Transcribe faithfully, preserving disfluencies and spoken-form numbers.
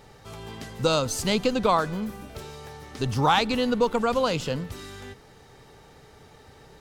the snake in the garden, the dragon in the book of Revelation,